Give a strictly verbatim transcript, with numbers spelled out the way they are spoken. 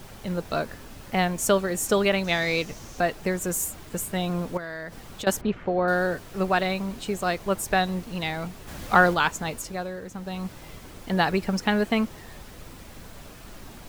in the book, and Silver is still getting married, but there's this this thing where just before the wedding, she's like, let's spend, you know, our last nights together or something, and that becomes kind of a thing.